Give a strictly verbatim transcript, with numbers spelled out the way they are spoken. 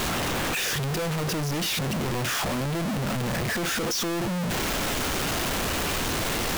Frieda hatte sich mit ihrer Freundin in eine Ecke verzogen